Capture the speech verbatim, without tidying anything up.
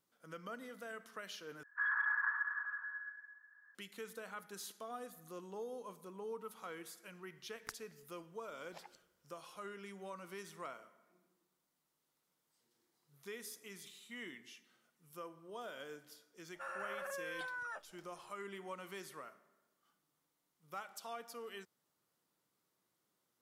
and the money of their oppression, because they have despised the law of the Lord of hosts and rejected the word, the Holy One of Israel. This is huge. The word is equated to the Holy One of Israel. That title is